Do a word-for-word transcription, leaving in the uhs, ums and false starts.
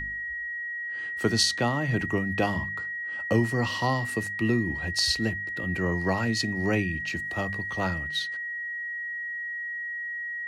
For the sky had grown dark, over a half of blue had slipped under a rising rage of purple clouds.